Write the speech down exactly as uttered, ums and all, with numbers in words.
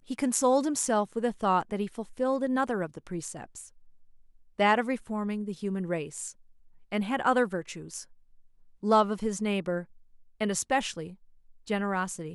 He consoled himself with the thought that he fulfilled another of the precepts, that of reforming the human race, and had other virtues, love of his neighbor, and especially generosity.